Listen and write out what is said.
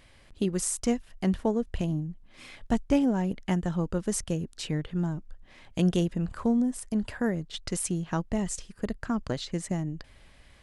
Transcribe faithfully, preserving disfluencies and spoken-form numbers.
He was stiff and full of pain, but daylight and the hope of escape cheered him up, and gave him coolness and courage to see how best he could accomplish his end.